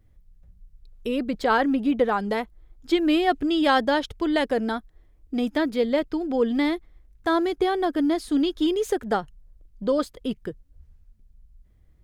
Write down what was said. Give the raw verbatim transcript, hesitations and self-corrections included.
एह् बिचार मिगी डरांदा ऐ जे में अपनी याददाश्त भुल्लै करनां, नेईं तां जेल्लै तूं बोलना ऐं तां में ध्याना कन्नै सुनी की निं सकदा? दोस्त इक